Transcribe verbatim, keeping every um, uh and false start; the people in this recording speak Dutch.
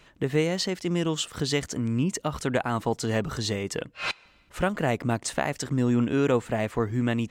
De V S heeft inmiddels gezegd niet achter de aanval te hebben gezeten. Frankrijk maakt vijftig miljoen euro vrij voor humanitaire